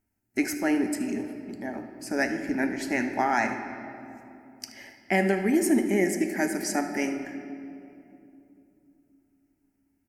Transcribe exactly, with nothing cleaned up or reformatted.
explain it to you, you know, so that you can understand why. And the reason is because of something